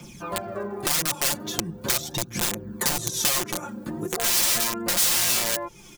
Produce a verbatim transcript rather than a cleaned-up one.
Down a hot and dusty track comes a soldier with